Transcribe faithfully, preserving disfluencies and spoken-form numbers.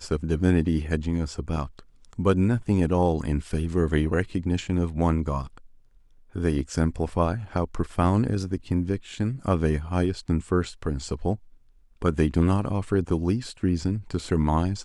of divinity hedging us about, but nothing at all in favor of a recognition of one God. They exemplify how profound is the conviction of a highest and first principle, but they do not offer the least reason to surmise